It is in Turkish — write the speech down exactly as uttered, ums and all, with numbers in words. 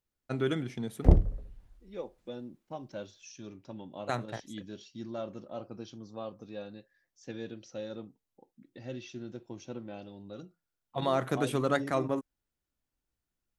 Sen de öyle mi düşünüyorsun? Yok, ben tam tersi düşünüyorum. Tamam, Tam arkadaş tersi. iyidir. Yıllardır arkadaşımız vardır yani. Severim, sayarım. Her işine de koşarım yani onların. Ama Ama arkadaş olarak aidiyeti kalmalı.